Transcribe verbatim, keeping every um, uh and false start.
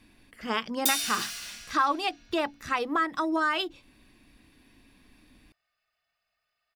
แคระเนี่ยนะคะเขาเนี่ยเก็บไขมันเอาไว้